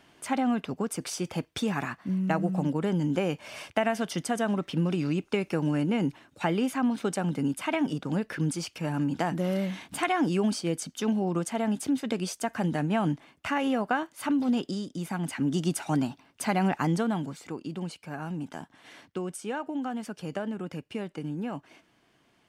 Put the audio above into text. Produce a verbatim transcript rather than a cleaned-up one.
차량을 두고 즉시 대피하라라고 음. 권고를 했는데 따라서 주차장으로 빗물이 유입될 경우에는 관리사무소장 등이 차량 이동을 금지시켜야 합니다. 네. 차량 이용 시에 집중호우로 차량이 침수되기 시작한다면 타이어가 삼분의 이 이상 잠기기 전에 차량을 안전한 곳으로 이동시켜야 합니다. 또 지하 공간에서 계단으로 대피할 때는요.